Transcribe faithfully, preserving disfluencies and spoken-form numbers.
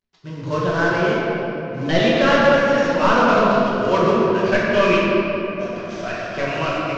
अस्मिन् भोजनालये नलिकाजलस्य स्वादमहं वोढुं न शक्नोमि। सत्यम् अस्ति।